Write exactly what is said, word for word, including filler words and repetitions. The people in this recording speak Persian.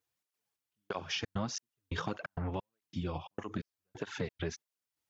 گیاهشناسی که میخواد انواع گیاها رو به صورت فهرستی